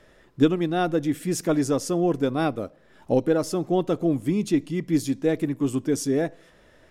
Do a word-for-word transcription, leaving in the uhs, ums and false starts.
Denominada de fiscalização ordenada, a operação conta com vinte equipes de técnicos do T C E